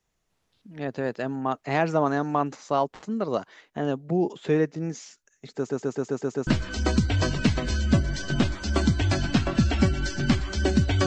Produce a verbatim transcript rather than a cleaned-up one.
Evet, evet, en ma- her zaman en mantıklısı altındır da. Yani bu söylediğiniz işte